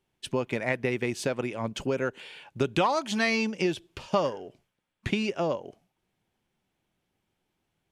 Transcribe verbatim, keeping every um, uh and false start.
Facebook and at Dave eight seventy on Twitter. The dog's name is Poe, P O.